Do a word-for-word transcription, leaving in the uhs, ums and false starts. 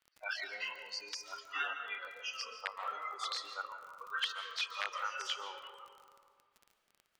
اخیراً این موضوع سختی را می‌آید که سفرهای خصوصی در آمریکا داشتن و چقدر هم به جا بود.